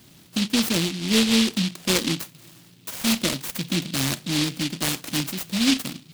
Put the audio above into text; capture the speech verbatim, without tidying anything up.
That is a really important topic to think about when we think about cancers parenting.